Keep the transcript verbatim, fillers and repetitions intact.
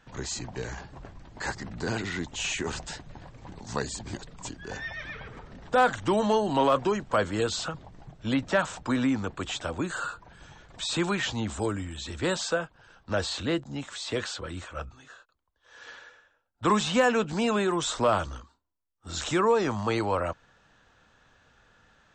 про себя. Когда же черт возьмет тебя? Так думал молодой повеса, летя в пыли на почтовых, Всевышней волею Зевеса, наследник всех своих родных. Друзья Людмилы и Руслана, с героем моего романа